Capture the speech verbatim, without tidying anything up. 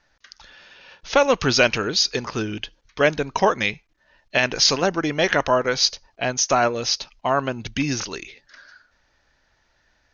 Fellow presenters include Brendan Courtney and celebrity makeup artist and stylist Armand Beasley.